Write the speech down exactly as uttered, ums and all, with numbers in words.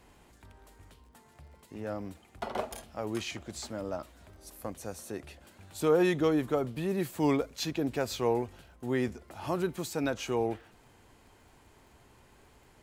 Yum. I wish you could smell that. It's fantastic. So here you go, you've got a beautiful chicken casserole with one hundred percent natural